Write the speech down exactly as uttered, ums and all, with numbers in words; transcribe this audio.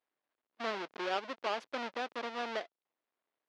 நான் எப்படியாவது பாஸ் பண்ணிட்டா பரவாயில்ல.